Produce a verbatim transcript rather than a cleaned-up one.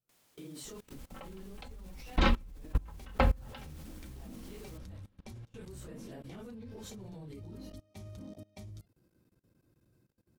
Et surtout, une nourriture en chair. Je vous souhaite la bienvenue pour ce moment d'écoute.